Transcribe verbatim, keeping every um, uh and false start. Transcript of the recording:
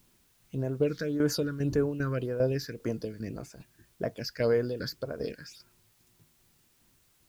En Alberta vive solamente una variedad de serpiente venenosa, la cascabel de las praderas.